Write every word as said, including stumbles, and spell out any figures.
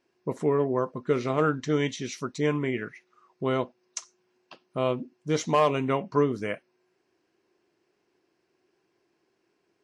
before it'll work, because one hundred two inches for ten meters. Well, uh, this modeling don't prove that.